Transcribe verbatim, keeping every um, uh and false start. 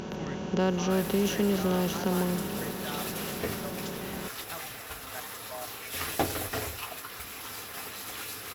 Да, Джой, ты еще не знаешь сама.